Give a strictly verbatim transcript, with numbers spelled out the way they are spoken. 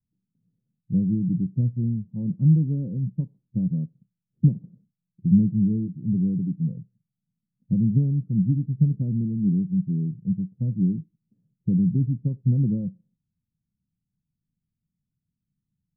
where we'll be discussing how an underwear and socks startup, Snox, is making waves in the world of e-commerce. Having grown from zero to twenty-five million euros in sales in just five years, selling basic socks and underwear